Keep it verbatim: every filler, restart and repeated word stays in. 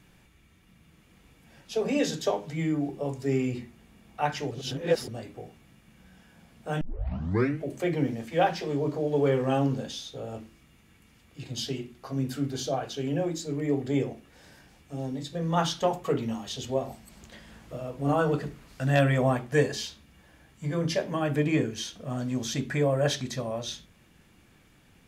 So here's a top view of the actual little maple. And maple figuring, if you actually look all the way around this, uh, you can see it coming through the side, so you know it's the real deal. And it's been masked off pretty nice as well. Uh, when I look at an area like this, you go and check my videos and you'll see P R S guitars